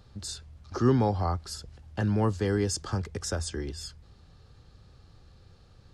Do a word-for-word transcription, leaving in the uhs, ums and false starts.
grew mohawks, and more various punk accessories.